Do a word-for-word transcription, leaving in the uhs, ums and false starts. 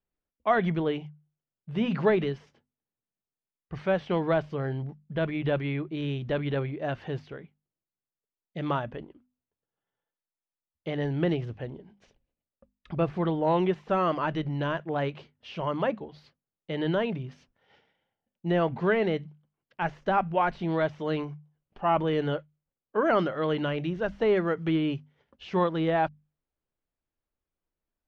arguably the greatest professional wrestler in W W E, W W F history, in my opinion, and in many's opinions. But for the longest time, I did not like Shawn Michaels in the nineties. Now, granted, I stopped watching wrestling probably in the around the early nineties. I'd say it would be shortly after